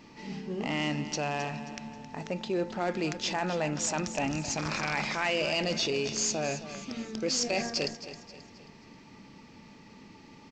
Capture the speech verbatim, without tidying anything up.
Mm-hmm. And uh, I think you were probably channeling something, some high, higher energy, so respect it.